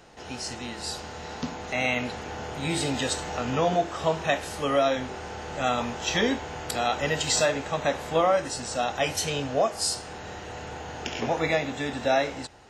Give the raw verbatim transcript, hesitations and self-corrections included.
piece it is. And using just a normal compact fluoro um, tube, uh, energy saving compact fluoro, this is uh, eighteen watts. And what we're going to do today is